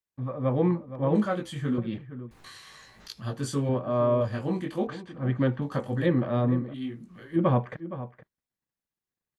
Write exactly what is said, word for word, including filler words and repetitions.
Warum, warum gerade Psychologie? Hat es so äh, herumgedruckt, habe ich gemeint, du, kein Problem, ähm, ich, überhaupt, überhaupt.